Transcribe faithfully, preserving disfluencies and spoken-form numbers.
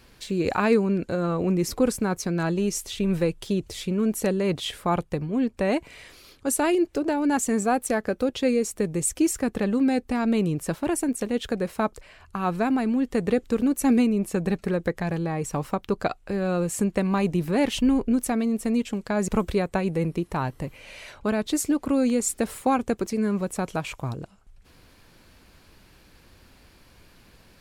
și ai un, uh, un discurs naționalist și învechit și nu înțelegi foarte multe, o să ai întotdeauna senzația că tot ce este deschis către lume te amenință, fără să înțelegi că, de fapt, a avea mai multe drepturi nu-ți amenință drepturile pe care le ai sau faptul că uh, suntem mai diversi nu, nu-ți amenință în niciun caz propria ta identitate. Ori acest lucru este foarte puțin învățat la școală.